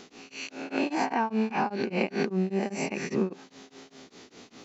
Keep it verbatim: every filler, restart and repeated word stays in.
Please tell me how to get to Middlesex Road.